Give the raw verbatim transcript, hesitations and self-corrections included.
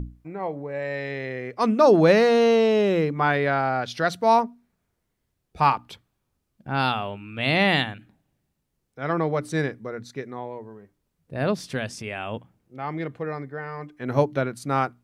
No way. Oh, no way. My uh, stress ball popped. Oh, man. I don't know what's in it, but it's getting all over me. That'll stress you out. Now I'm going to put it on the ground and hope that it's not